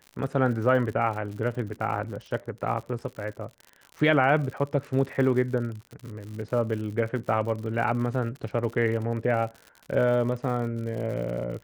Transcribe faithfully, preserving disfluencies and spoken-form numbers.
مثلا الديزاين بتاعها، الجرافيك بتاعها، الشكل بتاعها، القصه بتاعتها. في العاب بتحطك في مود حلو جدا بسبب الجرافيك بتاعها برضو. اللعب مثلا تشاركيه ممتعه، آه مثلا آه